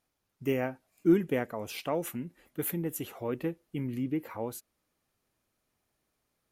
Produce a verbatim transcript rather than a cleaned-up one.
Der "Ölberg aus Staufen" befindet sich heute im Liebig-Haus.